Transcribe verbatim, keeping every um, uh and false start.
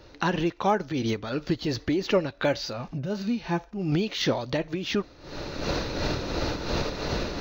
a record variable which is based on a cursor. Thus we have to make sure that we should